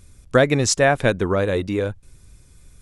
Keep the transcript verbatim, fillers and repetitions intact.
Bragg and his staff had the right idea.